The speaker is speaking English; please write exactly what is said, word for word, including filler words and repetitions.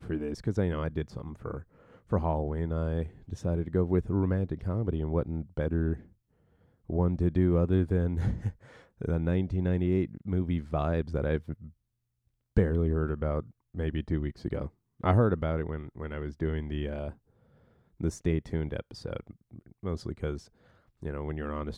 for this because I you know I did something for for Halloween. I decided to go with a romantic comedy, and wasn't better one to do other than the nineteen ninety-eight movie Vibes that I've barely heard about maybe two weeks ago. I heard about it when, when I was doing the uh, the Stay Tuned episode, mostly because, you know, when you're on a